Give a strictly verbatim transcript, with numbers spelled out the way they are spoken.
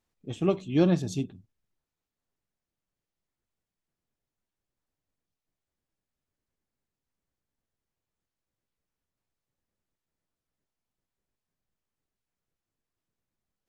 Eso es lo que yo necesito.